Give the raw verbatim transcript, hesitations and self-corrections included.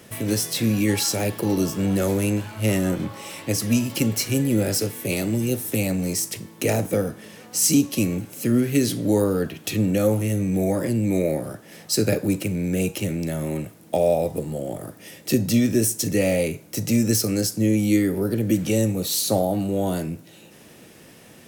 for this two-year cycle is knowing Him as we continue as a family of families together, seeking through His Word to know Him more and more so that we can make Him known all the more. To do this today, to do this on this new year, we're going to begin with Psalm one.